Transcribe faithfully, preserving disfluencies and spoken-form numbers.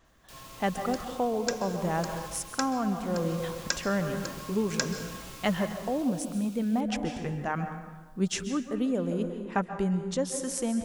had got hold of that scoundrelly attorney, Luzhin, and had almost made a match between them, which would really have been just the same